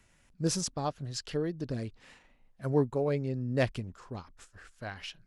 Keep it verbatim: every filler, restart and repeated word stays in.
Missus Boffin has carried the day, and we're going in neck and crop for fashion.